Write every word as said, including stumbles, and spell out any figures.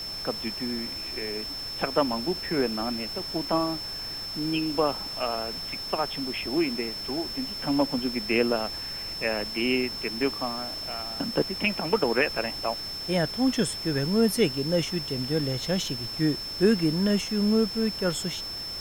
갑자기 작다 망부 표에 나네서 고단 닝바 직사 친구 쉬우인데 또 진짜 정말 건조기 내라 데 댐도카 안타티 탱 당부 도래 다래 또 야 통주스 그 외국에서 기능슈 댐도 레샤시기 그 여기 능슈 무부 결수